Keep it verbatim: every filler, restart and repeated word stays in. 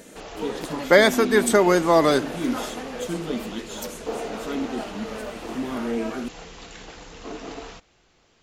Beth ydy'r tywydd fory?